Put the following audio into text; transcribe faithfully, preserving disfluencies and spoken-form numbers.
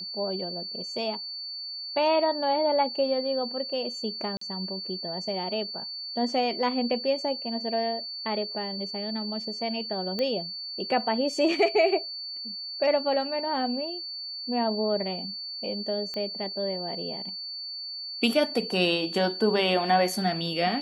pollo, lo que sea. Pero no es de las que yo digo porque sí cansa un poquito hacer arepa. Entonces la gente piensa que nosotros arepa en desayuno, almuerzo, cena y todos los días. Y capaz y sí, pero por lo menos a mí me aburre. Entonces trato de variar. Fíjate que yo tuve una vez una amiga